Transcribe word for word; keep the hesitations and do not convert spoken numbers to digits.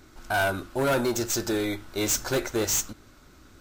Um, all I needed to do is click this